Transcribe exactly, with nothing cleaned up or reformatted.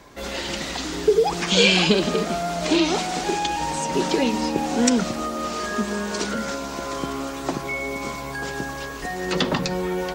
Sweet dreams. Mm.